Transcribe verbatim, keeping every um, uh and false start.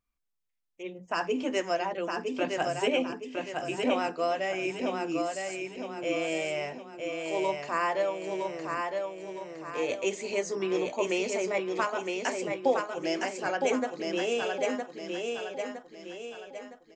Eles sabem que demoraram sabem que demoraram para fazer, então agora eles, então agora eles é, é, colocaram, colocaram é, esse resuminho no começo, aí vai fala assim, pouco, né? Mas fala desde a primeira, desde a primeira, desde a primeira.